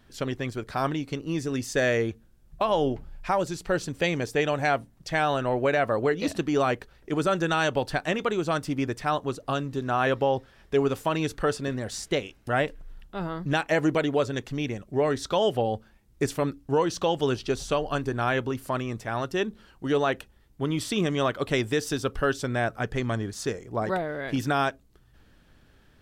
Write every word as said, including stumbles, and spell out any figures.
so many things with comedy. You can easily say, oh, how is this person famous? They don't have talent or whatever. Where it used yeah. to be like, it was undeniable. Ta- anybody who was on T V, the talent was undeniable. They were the funniest person in their state, right? Uh-huh. Not everybody wasn't a comedian. Rory Scovel is from, Rory Scovel is just so undeniably funny and talented where you're like, when you see him, you're like, okay, this is a person that I pay money to see. Like, right, right. he's not,